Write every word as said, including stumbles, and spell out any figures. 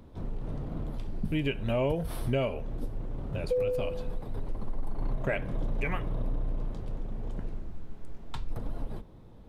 We didn't know? No. That's what I thought. Crap. Come on.